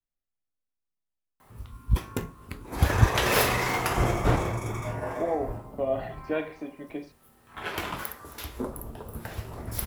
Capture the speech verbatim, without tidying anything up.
Wow, bah, je dirais que c'est une question.